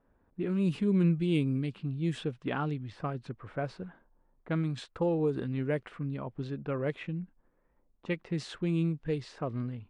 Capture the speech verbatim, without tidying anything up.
The only human being making use of the alley besides the professor, coming stalwart and erect from the opposite direction, checked his swinging pace suddenly.